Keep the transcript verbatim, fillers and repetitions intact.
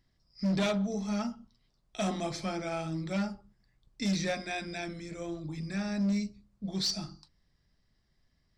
ndaguha amafaranga ijana na mirongo inani gusa.